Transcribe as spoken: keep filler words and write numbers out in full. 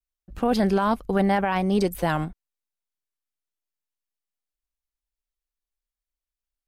support and love whenever I needed them.